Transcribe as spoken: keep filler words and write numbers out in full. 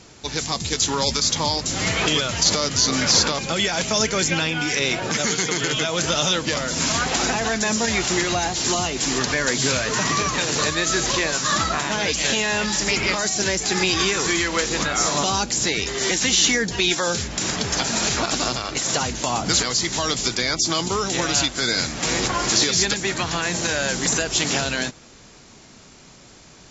Hip-hop kids who were all this tall, yeah. with studs and stuff. Oh, yeah, I felt like I was ninety-eight. That was the, weird, that was the other yeah. part. I remember you from your last life. You were very good. And this is Kim. Hi, Kim. Nice to meet you. Carson, nice to meet you. Who you're with in this Foxy. Is this Sheared Beaver? It's Dyed Fox. This, now, is he part of the dance number? Yeah. Where does he fit in? Is he He's going to be behind the reception counter.